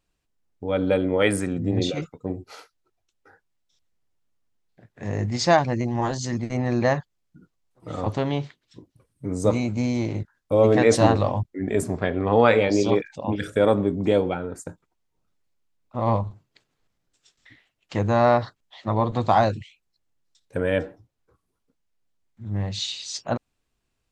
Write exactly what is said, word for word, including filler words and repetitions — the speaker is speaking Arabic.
ولا المعز لدين الله ماشي. الحكم؟ آه، دي سهلة، دي المعز لدين الله اه الفاطمي. دي بالظبط. دي هو دي من كانت سهلة، اسمه، اه. من اسمه فعلا، ما هو يعني ال- بالظبط، اه. الاختيارات بتجاوب على نفسها. اه كده احنا برضه تعادل. تمام. ماشي، اسأل.